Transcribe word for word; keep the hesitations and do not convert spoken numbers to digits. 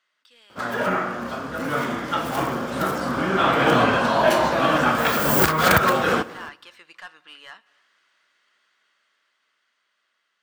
και εφηβικά βιβλία.